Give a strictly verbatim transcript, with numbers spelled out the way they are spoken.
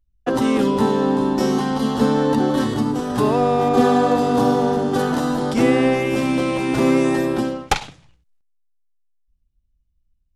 רדיו